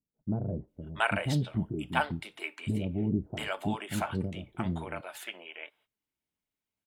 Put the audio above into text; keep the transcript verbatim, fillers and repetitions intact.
Ma restano, Ma restano i tanti debiti dei lavori fatti, lavori fatti ancora, da ancora da finire.